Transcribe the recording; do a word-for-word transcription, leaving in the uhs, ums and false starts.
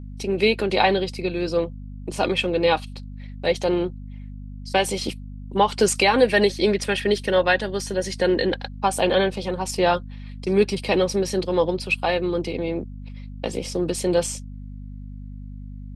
richtigen Weg und die eine richtige Lösung. Das hat mich schon genervt, weil ich dann, ich weiß nicht, ich mochte es gerne, wenn ich irgendwie zum Beispiel nicht genau weiter wusste, dass ich dann in fast allen anderen Fächern hast du ja die Möglichkeit, noch so ein bisschen drumherum zu schreiben und dir irgendwie, weiß ich, so ein bisschen das